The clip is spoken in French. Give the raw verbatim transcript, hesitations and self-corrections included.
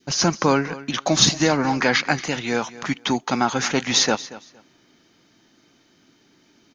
À saint Paul, il considère le langage intérieur plutôt comme un reflet du cerveau.